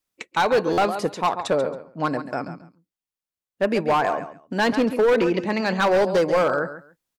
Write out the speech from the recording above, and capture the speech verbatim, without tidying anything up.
I would love to talk to one of them. That'd be wild. nineteen forty, depending on how old they were.